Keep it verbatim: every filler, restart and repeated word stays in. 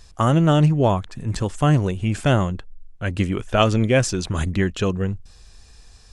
On and on he walked until finally he found, I give you a thousand guesses, my dear children.